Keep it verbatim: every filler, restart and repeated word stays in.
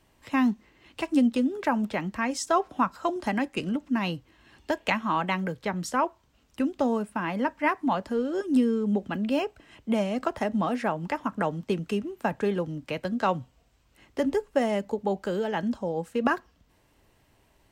Khang, các nhân chứng trong trạng thái sốt hoặc không thể nói chuyện lúc này. Tất cả họ đang được chăm sóc. Chúng tôi phải lắp ráp mọi thứ như một mảnh ghép để có thể mở rộng các hoạt động tìm kiếm và truy lùng kẻ tấn công. Tin tức về cuộc bầu cử ở lãnh thổ phía Bắc.